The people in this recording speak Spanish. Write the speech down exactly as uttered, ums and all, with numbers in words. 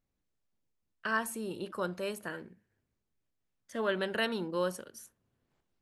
Ah, sí, y contestan. Se vuelven remingosos.